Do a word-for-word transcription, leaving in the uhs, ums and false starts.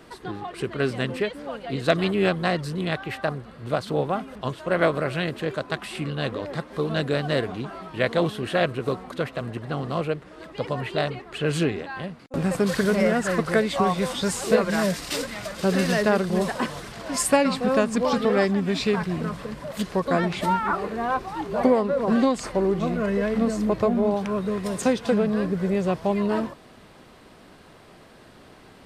przy prezydencie i zamieniłem nawet z nim jakieś tam dwa słowa. On sprawiał wrażenie człowieka tak silnego, tak pełnego energii, że jak ja usłyszałem, że go ktoś tam dźgnął nożem, to pomyślałem, przeżyje, nie? Następnego dnia spotkaliśmy się wszyscy na dużym targu i staliśmy tacy przytuleni do siebie i płakaliśmy. Było mnóstwo ludzi, mnóstwo, to było coś, czego nigdy nie zapomnę.